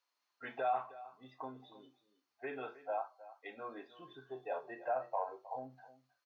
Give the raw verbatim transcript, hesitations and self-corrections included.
Plus tard, Visconti Venosta est nommé sous-secrétaire d'État par le comte